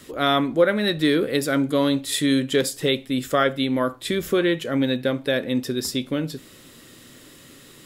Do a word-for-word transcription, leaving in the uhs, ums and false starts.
Um, what I'm going to do is I'm going to just take the five D Mark two footage, I'm going to dump that into the sequence.